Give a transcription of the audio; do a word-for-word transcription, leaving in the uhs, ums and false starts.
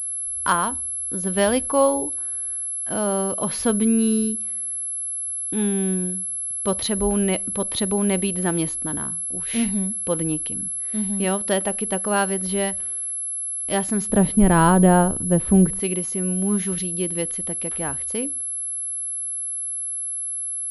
a s velikou uh, osobní mm, potřebou, ne, potřebou nebýt zaměstnaná už mm-hmm. pod nikým. Mm-hmm. Jo, to je taky taková věc, že já jsem strašně ráda ve funkci, kdy si můžu řídit věci tak, jak já chci.